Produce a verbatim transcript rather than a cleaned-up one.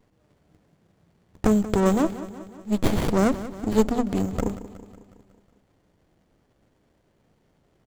Антонов Вячеслав за глубинку.